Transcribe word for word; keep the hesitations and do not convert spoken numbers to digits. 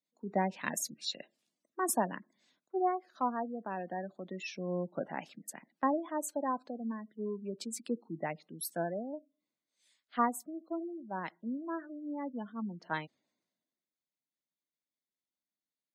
کودک حذف میشه. مثلا کودک خواهر یا برادر خودش رو کتک میزنه. برای حذف رفتار مطلوب یا چیزی که کودک دوست داره حذف میکنیم و این محرومیت یا همون تایم